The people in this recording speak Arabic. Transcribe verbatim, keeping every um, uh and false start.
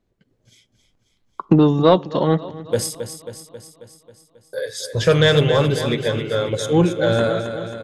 بالظبط اه. بس استشرنا يعني المهندس اللي كان مسؤول، آه،